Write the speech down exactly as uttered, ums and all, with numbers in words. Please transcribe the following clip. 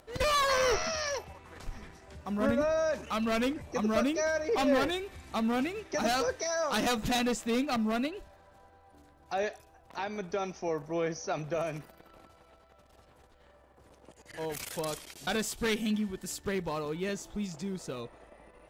No! I'm running. Run. I'm running. Get I'm running. I'm running. I'm running. Get I the have, fuck out. I have Panda's thing. I'm running. I I'm done for, boys. I'm done. Oh fuck! I gotta spray Hangy with the spray bottle. Yes, please do so.